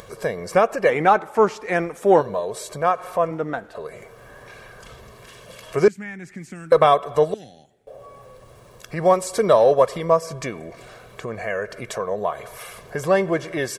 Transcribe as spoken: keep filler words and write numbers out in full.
things. Not today, not first and foremost, not fundamentally. For this man is concerned about the law. He wants to know what he must do to inherit eternal life. His language is